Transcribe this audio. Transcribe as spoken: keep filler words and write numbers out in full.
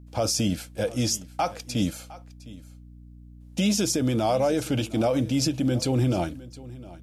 passiv, er ist aktiv. Diese Seminarreihe führt dich genau in diese Dimension hinein.